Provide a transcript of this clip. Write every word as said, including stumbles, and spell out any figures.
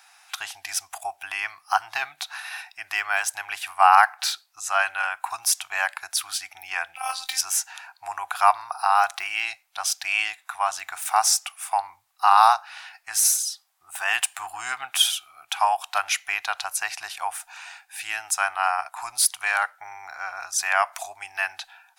diesem Problem annimmt, indem er es nämlich wagt, seine Kunstwerke zu signieren. Also dieses Monogramm A D, das D quasi gefasst vom A, ist weltberühmt, taucht dann später tatsächlich auf vielen seiner Kunstwerken äh, sehr prominent